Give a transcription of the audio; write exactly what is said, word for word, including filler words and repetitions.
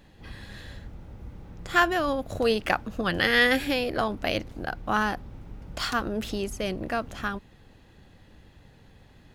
ถ้าเบลคุยกับหัวหน้าให้ลองไปแบบว่าทำพรีเซนต์กับทาง